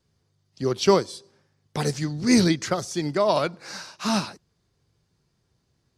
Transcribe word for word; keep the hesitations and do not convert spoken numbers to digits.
Your choice. But if you really trust in God, ah,